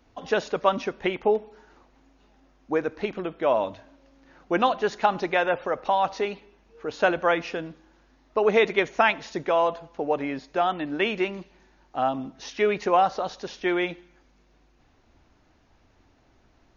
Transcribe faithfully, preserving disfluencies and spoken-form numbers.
not just a bunch of people, we're the people of God. We're not just come together for a party, for a celebration, but we're here to give thanks to God for what he has done in leading um, Stewie to us, us to Stewie,